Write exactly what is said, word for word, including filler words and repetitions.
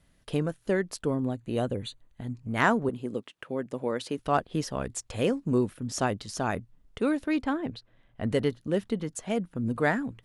came a third storm like the others, and now when he looked toward the horse he thought he saw its tail move from side to side two or three times, and that it lifted its head from the ground.